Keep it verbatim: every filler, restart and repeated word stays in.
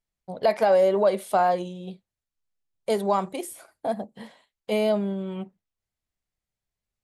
La clave del Wi-Fi es One Piece. Em,